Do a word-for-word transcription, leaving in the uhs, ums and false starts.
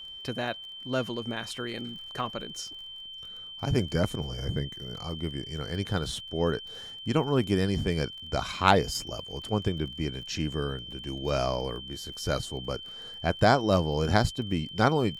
to that level of mastery and competence? I think definitely. I think I'll give you, you know, any kind of sport, you don't really get anything at the highest level. It's one thing to be an achiever and to do well or be successful, but at that level, it has to be not only